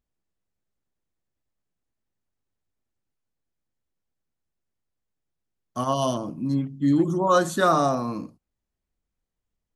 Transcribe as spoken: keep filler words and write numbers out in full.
哦，你比如说像